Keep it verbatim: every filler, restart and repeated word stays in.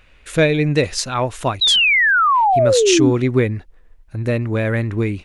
Failing this, our fight, he must surely win, and then where end we?